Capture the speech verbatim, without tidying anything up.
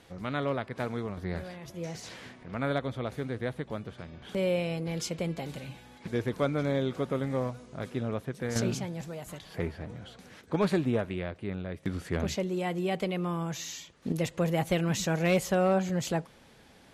Hermana Lola, ¿qué tal? Muy buenos días. Muy buenos días. Hermana de la Consolación, ¿desde hace cuántos años? De, en el setenta entré. ¿Desde cuándo en el Cotolengo, aquí en Albacete? Seis años voy a hacer. Seis años. ¿Cómo es el día a día aquí en la institución? Pues el día a día tenemos, después de hacer nuestros rezos, nuestra